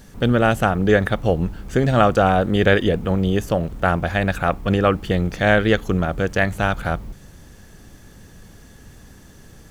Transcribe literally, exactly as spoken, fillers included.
เป็นเวลาสามเดือนครับผมซึ่งทางเราจะมีรายละเอียดตรงนี้ส่งตามไปให้นะครับวันนี้เราเพียงแค่เรียกคุณมาเพื่อแจ้งทราบครับ